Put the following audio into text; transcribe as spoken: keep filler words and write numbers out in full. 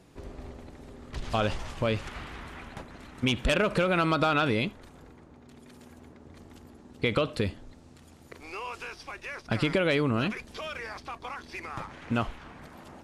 Vale, pues ahí. Mis perros creo que no han matado a nadie, ¿eh? Que coste. Aquí creo que hay uno, ¿eh? No.